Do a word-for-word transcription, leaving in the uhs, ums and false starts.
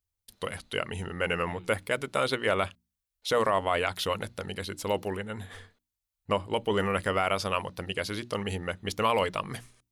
vaihtoehtoja, mihin me menemme, mutta ehkä jätetään se vielä seuraavaan jaksoon, että mikä sitten se lopullinen, no lopullinen on ehkä väärä sana, mutta mikä se sitten on, mihin me, mistä me aloitamme.